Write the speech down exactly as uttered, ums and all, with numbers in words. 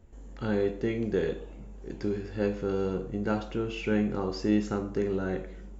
I think that to have a industrial strength I would say something like